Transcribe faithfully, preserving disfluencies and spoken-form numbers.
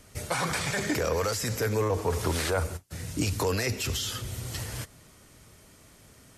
Okay. Que ahora sí tengo la oportunidad, y con hechos.